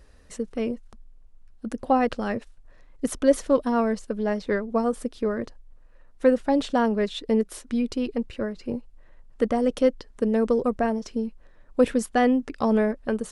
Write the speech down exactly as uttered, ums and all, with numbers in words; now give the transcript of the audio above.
of faith. But the quiet life, its blissful hours of leisure well secured, for the French language in its beauty and purity, the delicate, the noble urbanity, which was then the honour and the